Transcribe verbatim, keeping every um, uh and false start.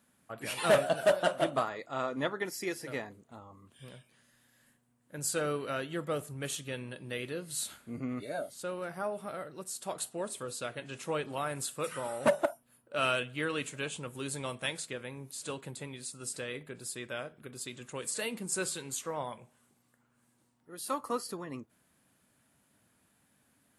uh, goodbye. Uh, never going to see us again. Um, yeah. And so uh, you're both Michigan natives. Mm-hmm. Yeah. So uh, how? Uh, let's talk sports for a second. Detroit Lions football, uh, yearly tradition of losing on Thanksgiving, still continues to this day. Good to see that. Good to see Detroit staying consistent and strong. We were so close to winning.